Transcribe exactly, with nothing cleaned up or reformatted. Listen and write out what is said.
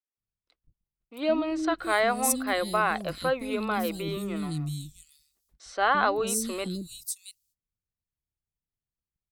Wiem nsakrae ho nkaeba a ɛfa wiem a ɛbɛyɛ nwunu. Saa awo yi tumi